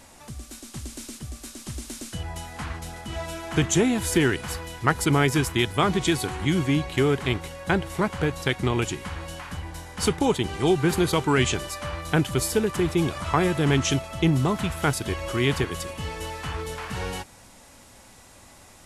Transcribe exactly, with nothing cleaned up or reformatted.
The J F series maximizes the advantages of U V-cured ink and flatbed technology, supporting your business operations and facilitating a higher dimension in multifaceted creativity.